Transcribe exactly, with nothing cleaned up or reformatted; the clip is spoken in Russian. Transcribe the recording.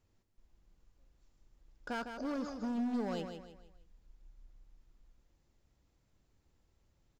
Какой хуйней?